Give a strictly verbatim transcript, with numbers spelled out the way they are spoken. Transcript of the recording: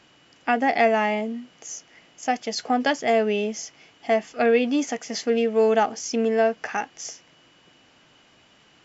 Other airlines such as Qantas Airways have already successfully rolled out similar cards